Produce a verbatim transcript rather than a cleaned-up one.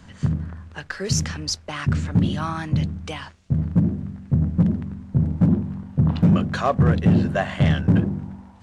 A curse comes back from beyond a death. Macabre is the hand.